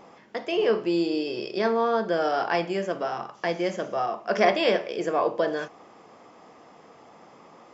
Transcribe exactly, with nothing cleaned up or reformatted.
I think it will be ya lor the ideas about ideas about okay I think it's about openness